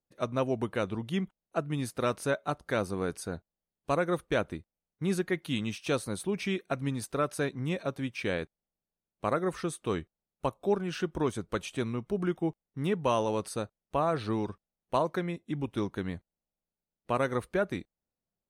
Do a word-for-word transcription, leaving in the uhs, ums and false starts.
одного быка другим администрация отказывается. Параграф пятый. Ни за какие несчастные случаи администрация не отвечает. Параграф шестой. Покорнейше просят почтенную публику не баловаться, поажур, палками и бутылками. Параграф пятый.